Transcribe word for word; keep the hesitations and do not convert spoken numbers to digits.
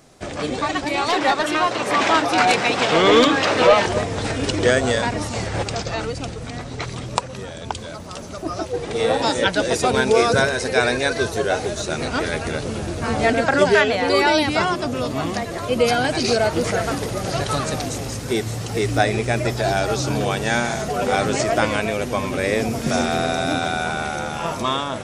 Berapa sih Pak Trisonto harus di D K I Jakarta? Bedanya. Ya, hitungan kita sekarangnya tujuh ratusan kira-kira. Yang diperlukan ya? Idealnya Pak atau belum? Idealnya tujuh ratusan. Kita ini kan tidak harus semuanya harus ditangani oleh pemerintah.